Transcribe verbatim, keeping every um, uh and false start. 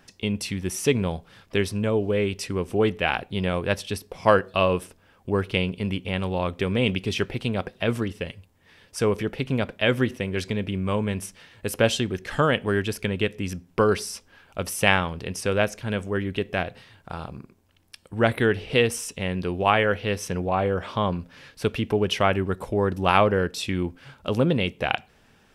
into the signal. There's no way to avoid that. You know, that's just part of working in the analog domain because you're picking up everything. So if you're picking up everything, there's going to be moments, especially with current, where you're just going to get these bursts of sound. And so that's kind of where you get that um, record hiss and the wire hiss and wire hum. So people would try to record louder to eliminate that.